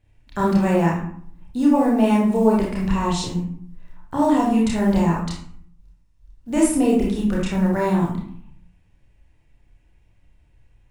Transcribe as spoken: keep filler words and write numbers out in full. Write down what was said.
Andrea, you are a man void of compassion. I'll have you turned out." This made the keeper turn around